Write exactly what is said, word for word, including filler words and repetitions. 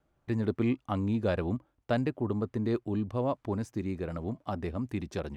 തിരഞ്ഞെടുപ്പിൽ അംഗീകാരവും തന്റെ കുടുംബത്തിന്റെ ഉത്ഭവ പുനഃസ്ഥിരീകരണവും അദ്ദേഹം തിരിച്ചറിഞ്ഞു.